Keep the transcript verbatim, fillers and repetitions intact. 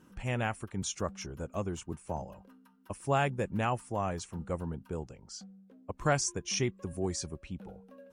Pan-African structure that others would follow. A flag that now flies from government buildings. A press that shaped the voice of a people.